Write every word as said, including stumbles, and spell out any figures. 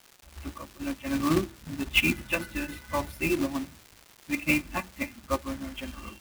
The Governor-General, the Chief Justice of Ceylon, became acting Governor-General.